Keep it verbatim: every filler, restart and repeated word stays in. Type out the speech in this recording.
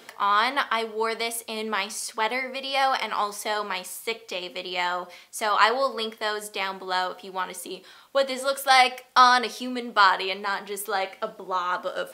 on. I wore this in my sweater video and also my sick day video, so I will link those down below if you want to see what this looks like on a human body and not just like a blob of